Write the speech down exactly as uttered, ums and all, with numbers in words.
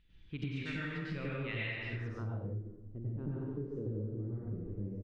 He determined to go again to his level, and found the facility marketplace